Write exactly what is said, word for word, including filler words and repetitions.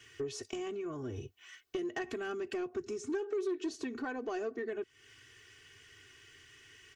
annually in economic output. These numbers are just incredible. I hope you're going to